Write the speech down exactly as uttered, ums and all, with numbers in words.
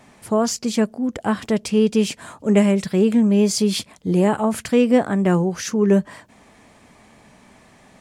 forstlicher Gutachter tätig und erhält regelmäßig Lehraufträge an der Hochschule